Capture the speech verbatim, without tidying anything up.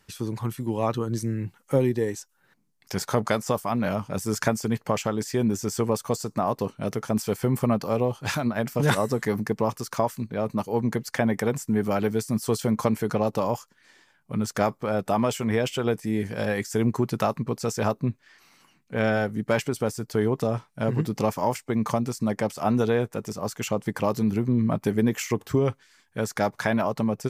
Ich war so ein Konfigurator in diesen Early Days. Das kommt ganz drauf an, ja. Also das kannst du nicht pauschalisieren. Das ist sowas, kostet ein Auto. Ja, du kannst für fünfhundert Euro ein einfaches ja. Auto gebrauchtes kaufen. Ja, nach oben gibt es keine Grenzen, wie wir alle wissen. Und so ist für einen Konfigurator auch. Und es gab äh, damals schon Hersteller, die äh, extrem gute Datenprozesse hatten, äh, wie beispielsweise Toyota, äh, mhm. wo du drauf aufspringen konntest. Und da gab es andere, da hat das ausgeschaut wie Kraut und Rüben, hatte wenig Struktur. Ja, es gab keine Automatismen.